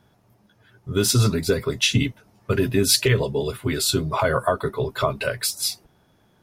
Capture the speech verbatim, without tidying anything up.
This isn't exactly cheap, but it is scalable if we assume hierarchical contexts.